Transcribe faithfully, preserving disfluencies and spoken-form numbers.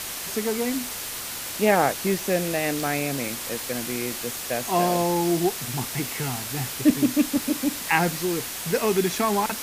Sega game? Yeah, Houston and Miami is going to be discussed. Oh my God, that is absolutely. Oh, the Deshaun Watson.